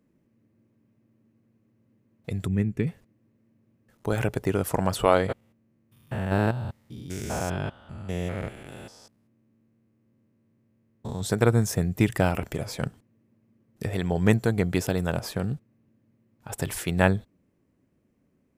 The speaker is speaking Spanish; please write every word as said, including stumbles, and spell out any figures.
En tu mente, puedes repetir de forma suave. Concéntrate en sentir cada respiración, desde el momento en que empieza la inhalación hasta el final